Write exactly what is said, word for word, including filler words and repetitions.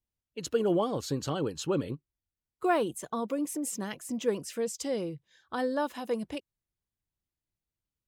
It's been a while since I went swimming. Great, I'll bring some snacks and drinks for us too. I love having a picnic.